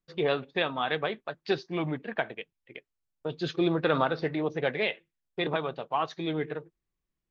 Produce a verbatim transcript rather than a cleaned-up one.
की हेल्प से हमारे भाई पच्चीस किलोमीटर कट गए। ठीक है, पच्चीस किलोमीटर हमारे सिटी वो से कट गए। फिर भाई बता पांच किलोमीटर।